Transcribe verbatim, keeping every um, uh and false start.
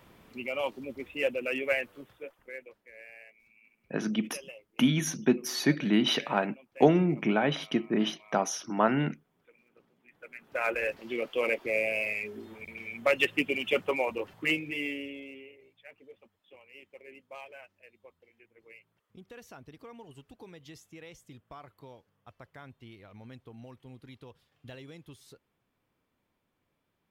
Es gibt diesbezüglich ein Ungleichgewicht, das man Interessante. Nicola Amoroso, tu come gestiresti il parco attaccanti al momento molto nutrito dalla Juventus